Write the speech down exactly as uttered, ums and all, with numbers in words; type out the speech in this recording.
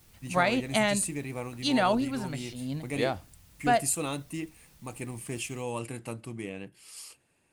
diciamo, right? Gli and successivi arrivarono di you nuovo know he dei was a nomi machine, magari yeah. più but altisonanti, ma che non fecero altrettanto bene.